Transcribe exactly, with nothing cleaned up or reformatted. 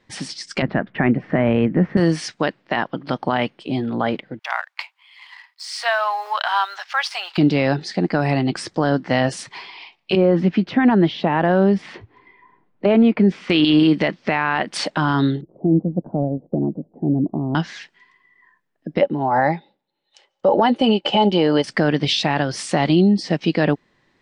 This is SketchUp trying to say, this is what that would look like in light or dark. So um, the first thing you can do, I'm just going to go ahead and explode this, is if you turn on the shadows, then you can see that that um, changes the colors. Then I'll just turn them off a bit more. But one thing you can do is go to the shadow settings. So if you go to